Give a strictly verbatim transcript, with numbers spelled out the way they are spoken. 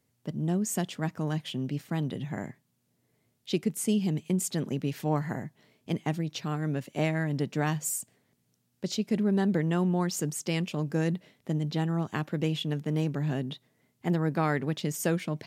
but no such recollection befriended her. She could see him instantly before her, in every charm of air and address, but she could remember no more substantial good than the general approbation of the neighborhood, and the regard which his social